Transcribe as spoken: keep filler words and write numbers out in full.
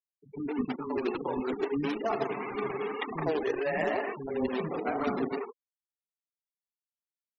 Hold it there.